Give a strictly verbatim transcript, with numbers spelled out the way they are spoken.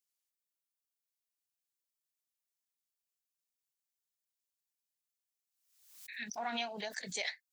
Mhm, orang yang udah kerja.